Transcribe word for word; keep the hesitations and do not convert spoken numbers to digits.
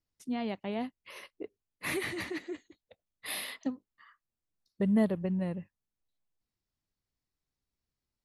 ya kayak bener bener